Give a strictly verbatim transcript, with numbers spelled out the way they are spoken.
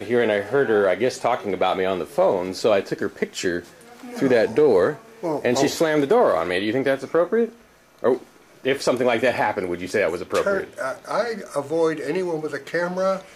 here, and I heard her, I guess, talking about me on the phone, so I took her picture through that door, well, and she oh. slammed the door on me. Do you think that's appropriate? Or if something like that happened, would you say that was appropriate? I, I avoid anyone with a camera